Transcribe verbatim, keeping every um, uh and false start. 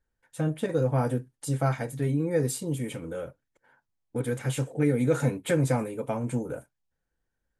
像这个的话，就激发孩子对音乐的兴趣什么的，我觉得它是会有一个很正向的一个帮助的。